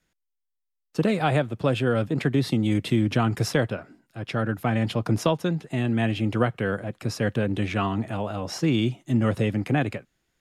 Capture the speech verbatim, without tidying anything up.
Today, I have the pleasure of introducing you to John Caserta, a chartered financial consultant and managing director at Caserta and DeJong, L L C in North Haven, Connecticut.